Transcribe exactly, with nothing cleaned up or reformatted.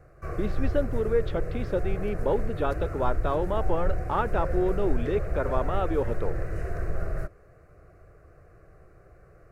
ઈસવીસન પૂર્વે છઠ્ઠી સદીની બૌદ્ધ જાતક વાર્તાઓમાં પણ આ ટાપુઓનો ઉલ્લેખ કરવામાં આવ્યો હતો.